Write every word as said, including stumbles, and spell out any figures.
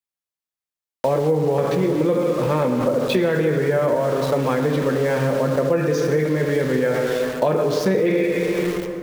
और वो बहुत ही मतलब हाँ अच्छी गाड़ी है भैया, और उसका माइलेज बढ़िया है, और डबल डिस्क ब्रेक में भी है भैया, और उससे एक